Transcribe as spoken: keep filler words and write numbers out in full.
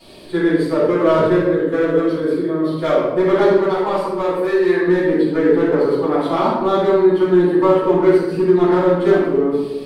Cei legislatori la agent pentru care vrem să deschidem în social. Din păcate, până acum sunt doar trei medici, directori, ca să spun așa. Nu avem niciun echipaj complet să deschidem măcar în centru.